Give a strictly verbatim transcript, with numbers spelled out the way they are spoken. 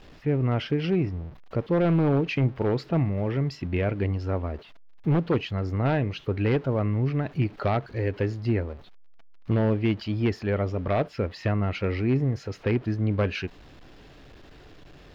в нашей жизни, которое мы очень просто можем себе организовать. Мы точно знаем, что для этого нужно и как это сделать. Но ведь если разобраться, вся наша жизнь состоит из небольших